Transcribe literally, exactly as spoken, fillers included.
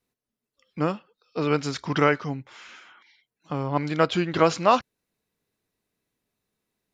Ne? Also wenn sie ins Q drei kommen. Äh, haben die natürlich einen krassen Nachteil.